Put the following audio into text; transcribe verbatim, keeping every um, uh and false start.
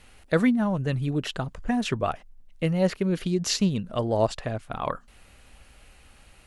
Every now and then he would stop a passerby and ask him if he had seen a lost half hour.